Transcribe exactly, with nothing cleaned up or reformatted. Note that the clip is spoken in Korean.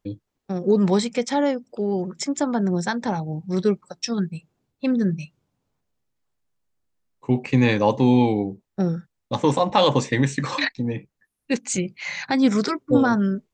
어, 옷 멋있게 차려입고 칭찬받는 건 산타라고. 루돌프가 추운데. 힘든데. 그렇긴 해. 나도, 어. 나도 산타가 더 재밌을 것 같긴 해. 그치? 아니, 어, 루돌프만